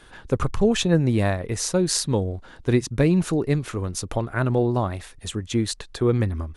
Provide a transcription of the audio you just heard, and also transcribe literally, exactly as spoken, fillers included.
The proportion in the air is so small that its baneful influence upon animal life is reduced to a minimum.